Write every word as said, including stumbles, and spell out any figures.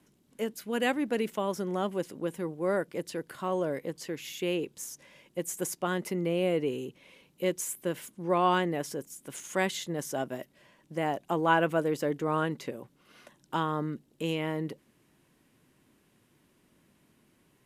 It's what everybody falls in love with with her work. It's her color. It's her shapes. It's the spontaneity. It's the rawness. It's the freshness of it that a lot of others are drawn to. Um, and